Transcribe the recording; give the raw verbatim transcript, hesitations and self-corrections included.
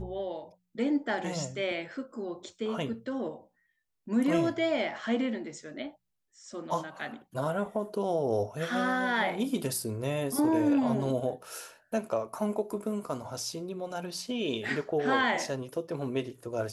をレンタルして服を着ていくと、無料で入れるんですよね。その中に。なるほど。へえ、はい。いいですね、それ。あうん。の、なんか韓国文化の発信にもなるし、旅行はい。者にとってもメリットがある